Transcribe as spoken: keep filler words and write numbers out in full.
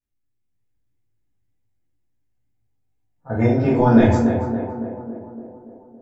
Again, keep on next.